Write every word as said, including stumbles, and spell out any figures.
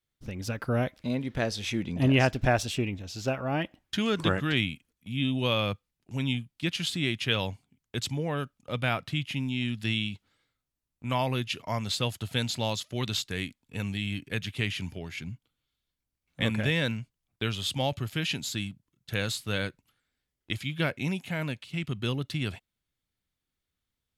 thing. Is that correct? And you pass a shooting test. And you have to pass a shooting test. Is that right? To a correct. degree, you uh, when you get your C H L, it's more about teaching you the knowledge on the self-defense laws for the state in the education portion. And okay. then there's a small proficiency test that if you got any kind of capability of